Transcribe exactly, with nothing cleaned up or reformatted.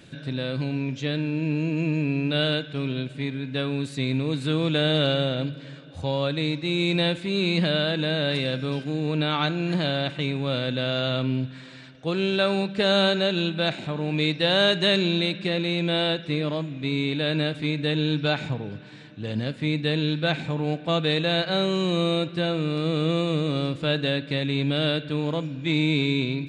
لهم جنات الفردوس نزلا خالدين فيها لا يبغون عنها حولا قل لو كان البحر مدادا لكلمات ربي لنفد البحر لنفد البحر قبل أن تنفد كلمات ربي